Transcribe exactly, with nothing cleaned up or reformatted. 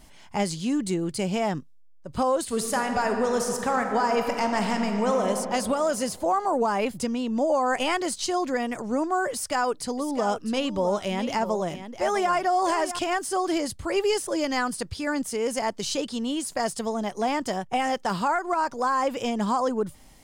as you do to him. The post was signed by Willis's current wife, Emma Hemming Willis, as well as his former wife, Demi Moore, and his children, Rumor, Scout, Tallulah, Scout, Mabel, Tallulah, and Mabel, Evelyn. And Billy Evelyn. Idol has canceled his previously announced appearances at the Shaky Knees Festival in Atlanta and at the Hard Rock Live in Hollywood,